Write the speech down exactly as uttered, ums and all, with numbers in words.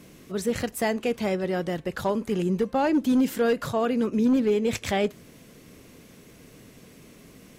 Aber sicher zu Ende geht, haben wir ja der bekannte Lindenbaum, deine Freude, Karin, und meine Wenigkeit.